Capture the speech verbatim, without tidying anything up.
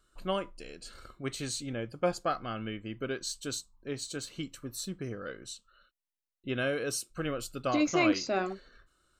Knight did, which is, you know, the best Batman movie, but it's just it's just Heat with superheroes. You know, it's pretty much the Dark Knight. Do you think so?